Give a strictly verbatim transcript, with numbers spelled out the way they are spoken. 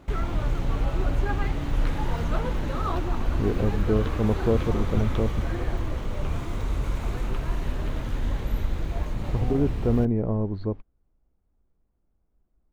بأقدار خمستاشر وتمنتاشر في حدود التمانية اه بالظبط.